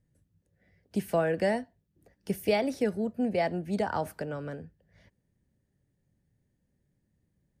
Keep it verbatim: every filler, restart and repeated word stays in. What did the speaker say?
Die Folge: Gefährliche Routen werden wieder aufgenommen.